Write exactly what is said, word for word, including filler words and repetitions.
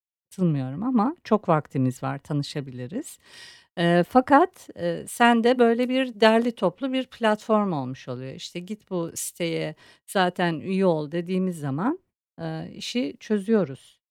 Katılmıyorum ama çok vaktimiz var, tanışabiliriz. Eee, fakat, eee, sende böyle bir derli toplu bir platform olmuş oluyor. İşte, "Git bu siteye zaten üye ol." dediğimiz zaman, eee, işi çözüyoruz.